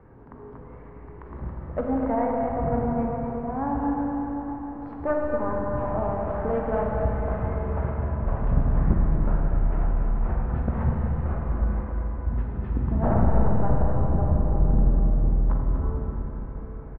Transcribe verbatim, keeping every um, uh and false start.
Again guys, for Sportplatz or playground.